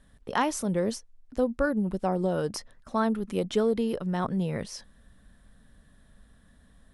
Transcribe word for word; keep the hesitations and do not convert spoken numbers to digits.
The Icelanders, though burdened with our loads, climbed with the agility of mountaineers.